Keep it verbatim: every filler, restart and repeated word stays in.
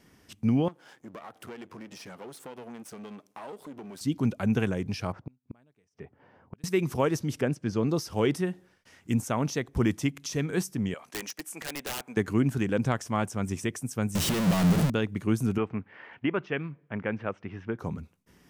Nicht nur über aktuelle politische Herausforderungen, sondern auch über Musik und andere Leidenschaften meiner Gäste. Und deswegen freut es mich ganz besonders, heute in Soundcheck Politik Cem Özdemir, den Spitzenkandidaten der Grünen für die Landtagswahl zwanzig sechsundzwanzig hier in Baden-Württemberg, begrüßen zu dürfen. Lieber Cem, ein ganz herzliches Willkommen.